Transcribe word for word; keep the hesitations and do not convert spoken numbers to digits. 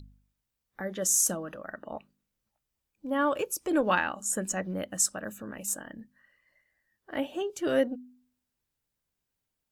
are just so adorable. Now, it's been a while since I've knit a sweater for my son. I hate to ad-